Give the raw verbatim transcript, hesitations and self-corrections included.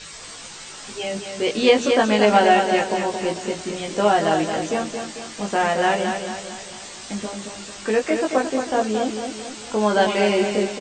Y, este, y eso también le va a dar ya como que el sentimiento a la habitación, o sea, al área. Entonces, creo que esa parte está bien, como darle ese